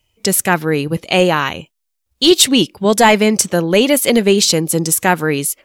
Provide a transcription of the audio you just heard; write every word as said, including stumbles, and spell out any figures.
discovery with A I. Each week, we'll dive into the latest innovations and discoveries